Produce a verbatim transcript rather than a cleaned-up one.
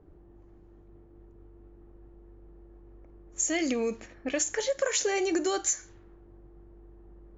салют расскажи пошлый анекдот